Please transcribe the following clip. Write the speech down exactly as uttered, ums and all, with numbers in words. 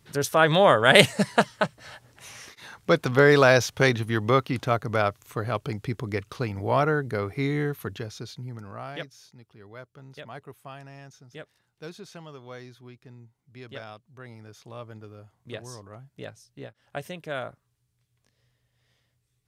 there's five more, right? But the very last page of your book, you talk about for helping people get clean water, go here, for justice and human rights, yep. nuclear weapons, yep. microfinance. And yep. Those are some of the ways we can be about yep. bringing this love into the, the yes. world, right? Yes, yeah. I think uh,